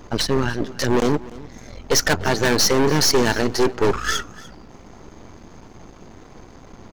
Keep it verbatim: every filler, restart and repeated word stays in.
El seu allotjament és capaç d'encendre cigarrets i purs.